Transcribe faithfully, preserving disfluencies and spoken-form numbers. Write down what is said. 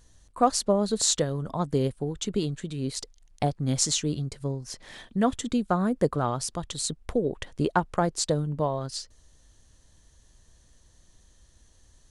Crossbars of stone are therefore to be introduced at necessary intervals, not to divide the glass but to support the upright stone bars.